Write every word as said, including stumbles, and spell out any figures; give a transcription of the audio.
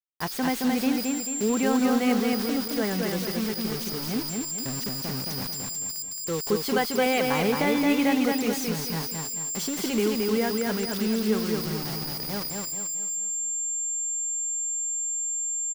앞서 말씀드린 오려온의 물고기와 연결해서 생각해볼 수 있는 또 고추밭의 말달리기라는 것도 있습니다. 심술이 매우 고약함을 비유적으로 보여요.